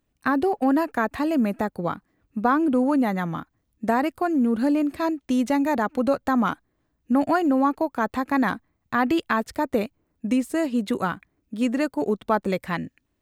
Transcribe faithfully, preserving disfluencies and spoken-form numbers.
ᱟᱫᱚ ᱚᱱᱟ ᱠᱟᱛᱷᱟᱞᱮ ᱢᱮᱛᱟ ᱠᱚᱣᱟ ᱵᱟᱝ ᱨᱩᱣᱟᱹ ᱧᱟᱧᱟᱢᱟ, ᱫᱟᱨᱮ ᱠᱷᱚᱱ ᱧᱩᱨᱦᱟᱹ ᱞᱮᱱᱠᱷᱟᱱ ᱛᱤ ᱡᱟᱸᱜᱟ ᱨᱟᱹᱯᱩᱫᱚᱜ ᱛᱟᱢᱟ, ᱱᱚᱜᱼᱚᱭ ᱱᱚᱣᱟ ᱠᱚ ᱠᱟᱛᱷᱟ ᱠᱟᱱᱟ ᱟᱹᱰᱤ ᱟᱪᱠᱟᱛᱮ ᱫᱤᱥᱟᱹ ᱦᱤᱡᱩᱜᱼᱟ ᱜᱤᱫᱽᱨᱟᱹ ᱠᱚ ᱩᱛᱯᱟᱛ ᱞᱮᱠᱷᱟᱱ᱾